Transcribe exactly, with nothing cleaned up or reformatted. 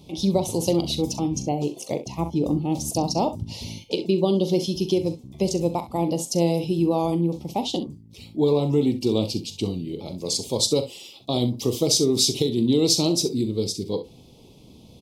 Thank you, Russell, so much for your time today. It's great to have you on How to Start Up. It'd be wonderful if you could give a bit of a background as to who you are and your profession. Well, I'm really delighted to join you. I'm Russell Foster. I'm Professor of Circadian Neuroscience at the University of Oxford.